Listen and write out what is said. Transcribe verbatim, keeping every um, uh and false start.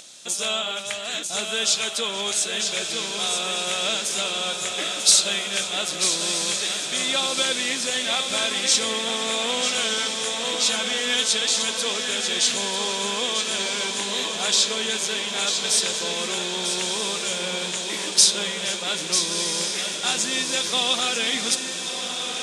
از عشق تو حسین بدون مزد حسین مظلوم بیا ببین زینب پریشونه شبیه چشم تو دلش خونه عشقای زینب مثل بارونه حسین مظلوم عزیز خواهر ای حسین